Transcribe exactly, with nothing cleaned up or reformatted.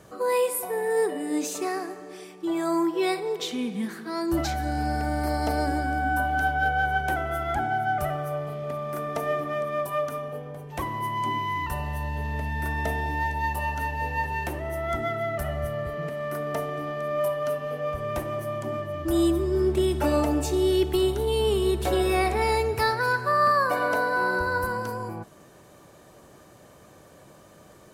会思想永远只航程，您的功绩比天高。